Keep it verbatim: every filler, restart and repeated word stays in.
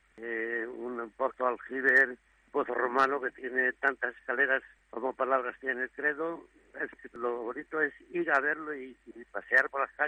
eh, un Porto Aljiber, Pozo Romano, que tiene tantas escaleras como palabras tiene el credo. Es que lo bonito es ir a verlo y, y pasear por las calles.